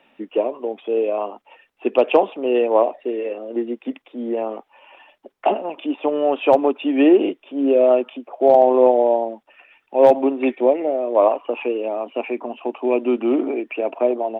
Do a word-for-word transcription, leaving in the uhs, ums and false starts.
Lucarne. Donc c'est euh, c'est pas de chance, mais voilà, c'est euh, les équipes qui euh, qui sont surmotivées, qui euh, qui croient en leur en leurs bonnes étoiles. Euh, voilà, ça fait euh, ça fait qu'on se retrouve à deux deux et puis après ben, on a